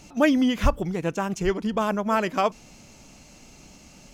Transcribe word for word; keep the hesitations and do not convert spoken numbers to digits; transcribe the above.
ไม่มีครับผมอยากจะจ้างเชฟมาที่บ้านมากๆเลยครับ